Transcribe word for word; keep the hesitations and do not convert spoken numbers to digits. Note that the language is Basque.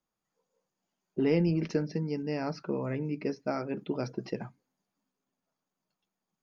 Lehen ibiltzen zen jende asko oraindik ez da agertu gaztetxera.